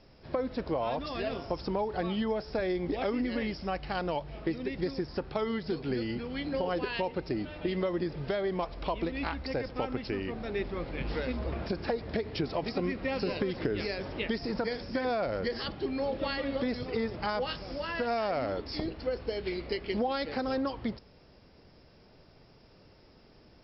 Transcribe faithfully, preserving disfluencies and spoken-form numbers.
Photographs I know, I know. of some old, and you are saying the only reason I cannot is that this is supposedly do, do, do private why? property, even though it is very much public access property. From the network to take pictures of because some speakers. Yes, yes. This is absurd. You have to know why. This is absurd. Why, why are you interested in taking Why pictures? Can I not be